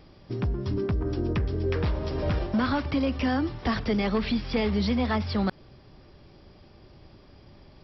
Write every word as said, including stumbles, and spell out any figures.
Maroc Télécom, partenaire officiel de Génération